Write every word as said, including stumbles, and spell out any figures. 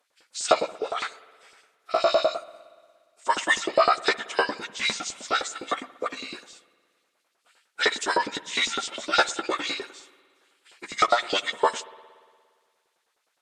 somewhat. Uh, first reason why is they determined that Jesus was less than what he is. They determined that Jesus was less than what he is. If you go back and look at verse